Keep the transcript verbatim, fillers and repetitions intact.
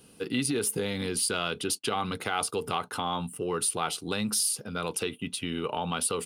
The easiest thing is uh, just johnmccaskill.com forward slash links, and that'll take you to all my social